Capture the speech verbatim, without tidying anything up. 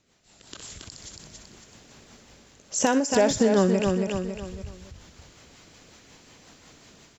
самый страшный номер